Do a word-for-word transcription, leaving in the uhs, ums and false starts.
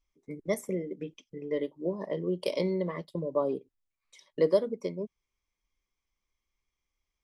الناس اللي, بيك... اللي ركبوها قالوا لي كأن معاكي موبايل، لدرجة ان